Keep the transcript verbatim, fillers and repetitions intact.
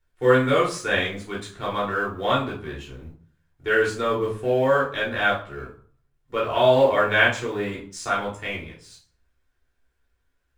For in those things which come under one division, there is no before and after, but all are naturally simultaneous.